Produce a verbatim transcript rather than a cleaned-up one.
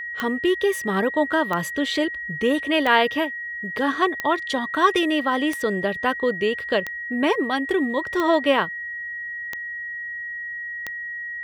हम्पी के स्मारकों का वास्तुशिल्प देखने लायक है। गहन और चौंका देने वाली सुंदरता को देखकर मैं मंत्रमुग्ध हो गया।